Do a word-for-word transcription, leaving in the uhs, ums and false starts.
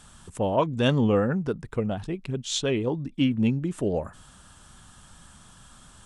Fogg then learned that the Carnatic had sailed the evening before.